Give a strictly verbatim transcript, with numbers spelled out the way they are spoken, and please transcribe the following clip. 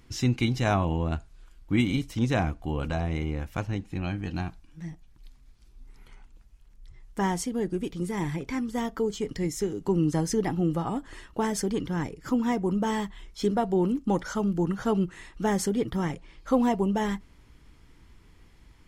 Xin kính chào quý thính giả của Đài Phát thanh Tiếng nói Việt Nam. Và xin mời quý vị thính giả hãy tham gia câu chuyện thời sự cùng giáo sư Đặng Hùng Võ qua số điện thoại không hai bốn ba chín ba bốn một không bốn không và số điện thoại không hai bốn ba